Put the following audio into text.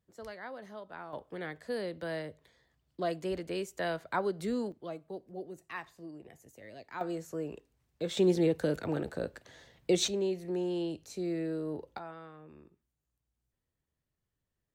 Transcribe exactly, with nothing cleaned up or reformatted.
So, like, I would help out when I could, but, like, day-to-day stuff, I would do, like, what, what was absolutely necessary. Like, obviously, if she needs me to cook, I'm going to cook. If she needs me to, um,